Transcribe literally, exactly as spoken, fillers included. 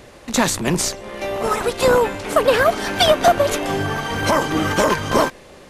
Adjustments. What do we do? For now, be a puppet.